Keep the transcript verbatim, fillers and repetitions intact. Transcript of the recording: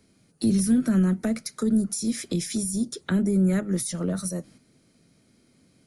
Ils ont un impact cognitif et physique indéniable sur leurs adeptes.